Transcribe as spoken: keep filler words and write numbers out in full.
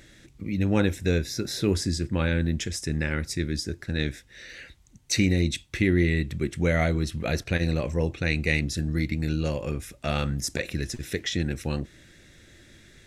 You know, one of the sources of my own interest in narrative is the kind of teenage period, which where I was I was playing a lot of role playing games and reading a lot of um, speculative fiction of one